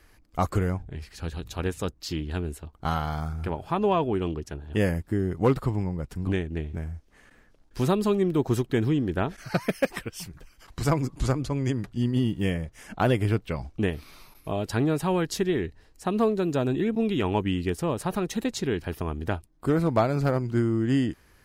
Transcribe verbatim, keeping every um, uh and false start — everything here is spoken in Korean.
아, 그래요? 저, 저, 저랬었지 하면서. 아. 이렇게 막 환호하고 이런 거 있잖아요. 예, 그 월드컵 응원 같은 거? 네네. 네. 부삼성님도 구속된 후입니다. 그렇습니다. 부삼, 부삼성님 이미, 예, 안에 계셨죠? 네. 어, 작년 사월 칠일 삼성전자는 일 분기 영업이익에서 사상 최대치를 달성합니다. 그래서 많은 사람들이